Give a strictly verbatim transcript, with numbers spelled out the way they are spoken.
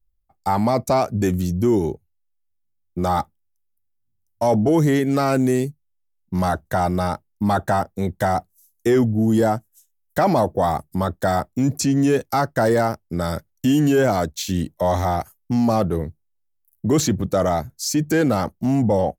amata Davido na ọ bụghị naanị maka na maka nka egwu ya kamakwa maka ntinye aka ya na inyeghachi ọha mmadụ gosipụtara site na mbọ